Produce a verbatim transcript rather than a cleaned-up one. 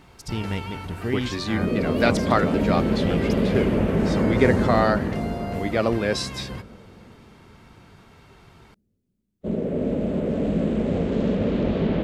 teammate Nick DeVries, which is you, you know, that's part of the job description too. So we get a car, we got a list.